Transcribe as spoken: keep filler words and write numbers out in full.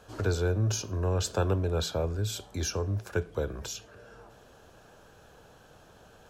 presents no estan amenaçades i són freqüents.